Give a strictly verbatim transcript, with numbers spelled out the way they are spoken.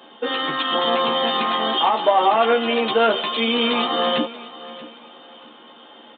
આ બહારની દ્રષ્ટિ